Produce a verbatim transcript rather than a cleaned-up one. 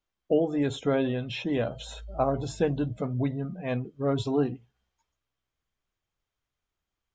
All the Australian Sheaffes are descended from William and Rosalie.